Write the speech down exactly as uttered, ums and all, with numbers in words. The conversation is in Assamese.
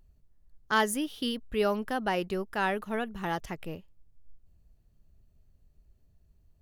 আজি সি প্ৰিয়ংকা বাইদেউ কাৰ ঘৰত ভাড়া থাকে